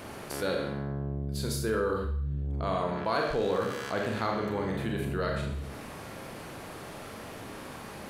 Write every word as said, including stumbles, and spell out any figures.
that since they're um, bipolar, I can have them going in two different directions.